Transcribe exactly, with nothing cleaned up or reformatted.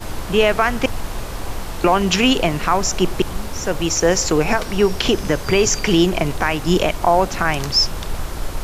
The advantage laundry and housekeeping services to help you keep the place clean and tidy at all times.